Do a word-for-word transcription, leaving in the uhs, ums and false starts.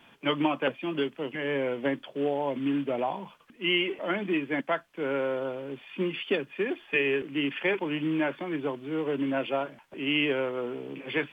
une augmentation de près vingt-trois mille dollars. Et un des impacts euh, significatifs, c'est les frais pour l'élimination des ordures ménagères. Et euh, la gestion